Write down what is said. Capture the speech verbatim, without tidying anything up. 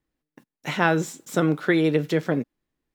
has some creative different